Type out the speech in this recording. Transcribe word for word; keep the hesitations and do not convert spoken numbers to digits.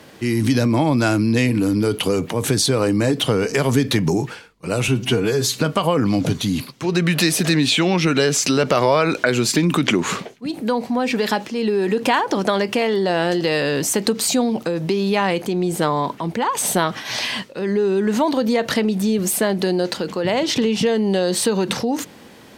Et évidemment, on a amené le, notre professeur et maître Hervé Thébault. Voilà, je te laisse la parole, mon petit. Pour débuter cette émission, je laisse la parole à Jocelyne Coutelot. Oui, donc moi, je vais rappeler le, le cadre dans lequel euh, le, cette option euh, B I A a été mise en, en place. Le, le vendredi après-midi, au sein de notre collège, les jeunes se retrouvent